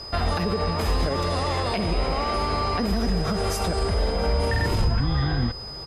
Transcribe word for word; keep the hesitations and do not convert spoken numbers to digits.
I would not hurt anyone. I'm not a monster.